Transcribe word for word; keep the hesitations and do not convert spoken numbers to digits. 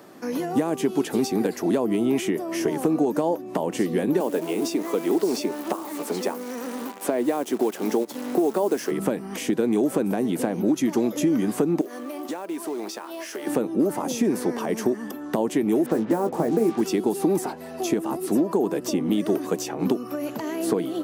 压制不成型的主要原因是水分过高，导致原料的粘性和流动性大幅增加。在压制过程中，过高的水分使得牛粪难以在模具中均匀分布，压力作用下，水分无法迅速排出，导致牛粪压块内部结构松散，缺乏足够的紧密度和强度。所以，